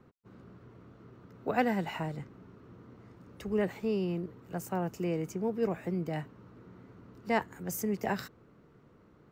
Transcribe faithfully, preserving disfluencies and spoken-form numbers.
وعلى هالحالة تقول الحين لا صارت ليلتي مو بيروح عنده، لا بس إنه يتأخر